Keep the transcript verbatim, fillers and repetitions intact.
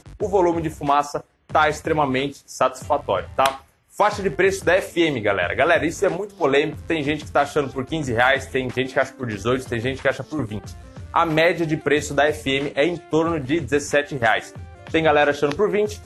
o volume de fumaça está extremamente satisfatório, tá? Faixa de preço da F M, galera. Galera, isso é muito polêmico. Tem gente que está achando por quinze reais, tem gente que acha por dezoito, tem gente que acha por vinte. A média de preço da F M é em torno de dezessete reais. Tem galera achando por vinte,